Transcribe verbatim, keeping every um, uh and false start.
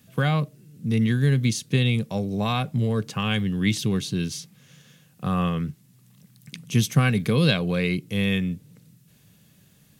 route, then you're going to be spending a lot more time and resources um, just trying to go that way. And